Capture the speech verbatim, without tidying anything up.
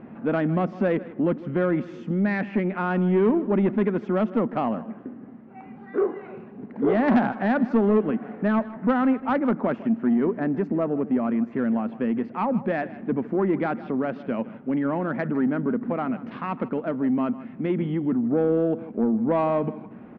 that I must say looks very smashing on you. What do you think of the Seresto collar? Yeah, absolutely. Now, Brownie, I have a question for you, and just level with the audience here in Las Vegas. I'll bet that before you got Seresto, when your owner had to remember to put on a topical every month, maybe you would roll or rub